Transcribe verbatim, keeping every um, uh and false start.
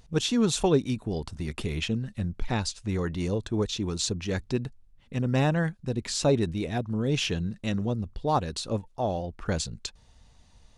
But she was fully equal to the occasion and passed the ordeal to which she was subjected in a manner that excited the admiration and won the plaudits of all present.